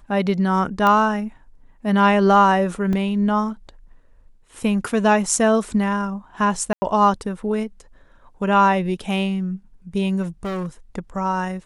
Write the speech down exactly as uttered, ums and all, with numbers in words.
I did not die, and I alive remain not. Think for thyself now, hast thou aught of wit, what I became, being of both deprived.